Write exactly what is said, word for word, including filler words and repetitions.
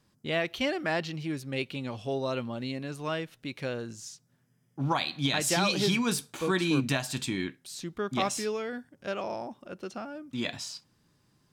Yeah, I can't imagine he was making a whole lot of money in his life because... Right, yes. I doubt he, he was pretty destitute. Super popular yes. at all at the time? Yes.